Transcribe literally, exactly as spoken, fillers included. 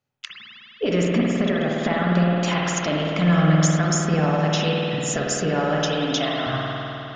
It is considered a founding text in economic sociology and sociology in general.